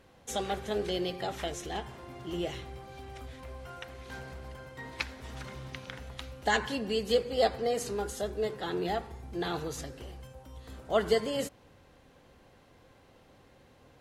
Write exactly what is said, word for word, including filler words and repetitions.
समर्थन देने का फैसला लिया है, ताकि बीजेपी अपने इस मकसद में कामयाब ना हो सके। और यदि